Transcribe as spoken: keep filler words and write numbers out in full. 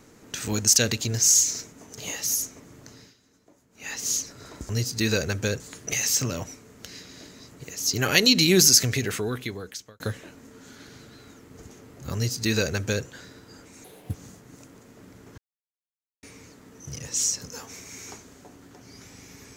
to avoid the statickiness. Yes. Yes. I'll need to do that in a bit. Yes, hello. Yes, you know, I need to use this computer for worky works, Parker. I'll need to do that in a bit. Yes, hello.